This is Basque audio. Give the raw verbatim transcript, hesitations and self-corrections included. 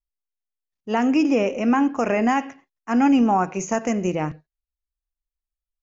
Langile emankorrenak anonimoak izaten dira.